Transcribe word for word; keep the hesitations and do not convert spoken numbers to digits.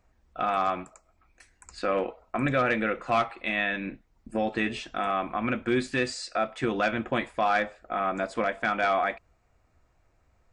Um, so I'm going to go ahead and go to clock and voltage. Um, I'm going to boost this up to eleven point five. Um, that's what I found out. I